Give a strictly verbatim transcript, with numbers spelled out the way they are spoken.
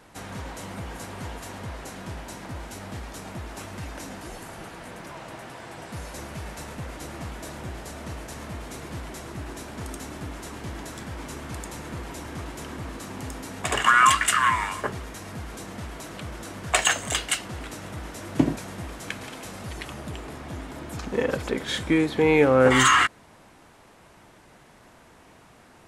You have to excuse me, I'm